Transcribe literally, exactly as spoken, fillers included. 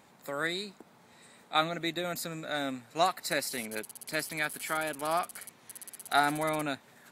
three, I'm going to be doing some um, lock testing, the testing out the Triad lock. Um, we're on a